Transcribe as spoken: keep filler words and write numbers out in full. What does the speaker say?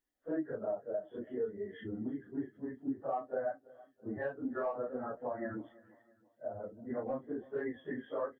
think about that security issue. And we, we, we, we thought that. We had them drawn up in our plans. Uh, you know, once this phase two starts,